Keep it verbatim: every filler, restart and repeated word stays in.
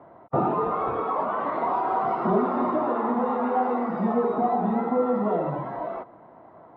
Well, you can start. Everybody in the audience, you look quite beautiful as well.